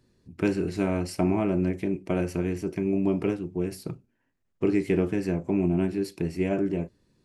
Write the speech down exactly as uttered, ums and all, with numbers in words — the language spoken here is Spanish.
Pues, o sea, estamos hablando de que para esta fiesta tengo un buen presupuesto, porque quiero que sea como una noche especial, ya